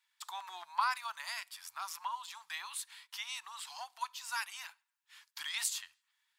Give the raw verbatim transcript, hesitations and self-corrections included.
como marionetes nas mãos de um Deus que nos robotizaria. Triste